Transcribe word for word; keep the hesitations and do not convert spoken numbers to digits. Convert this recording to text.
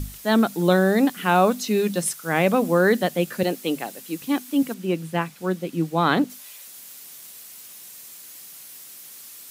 them learn how to describe a word that they couldn't think of. If you can't think of the exact word that you want,